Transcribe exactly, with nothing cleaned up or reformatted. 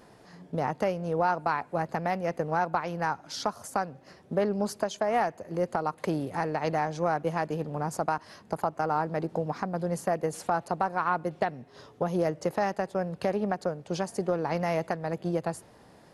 مئتين وثمانية وأربعين شخصا بالمستشفيات لتلقي العلاج. وبهذه المناسبة تفضل الملك محمد السادس فتبرع بالدم، وهي التفاتة كريمة تجسد العناية الملكية